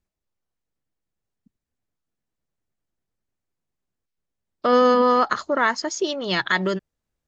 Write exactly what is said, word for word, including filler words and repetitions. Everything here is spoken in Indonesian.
Eh, aku rasa sih ini ya, adon